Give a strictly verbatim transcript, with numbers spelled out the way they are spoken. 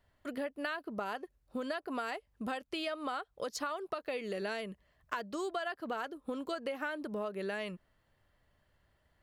दुर्घटनाक बाद हुनक माय भरतियम्मा ओछाओनि पकड़ि लेलनि आ दू बरख बाद हुनको देहान्त भऽ गेलनि।